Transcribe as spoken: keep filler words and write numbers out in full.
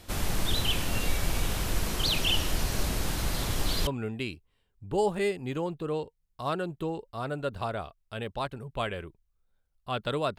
నుండి బోహే నిరోంతరో ఆనంతో ఆనందధార అనే పాటను పాడారు. ఆ తరువాత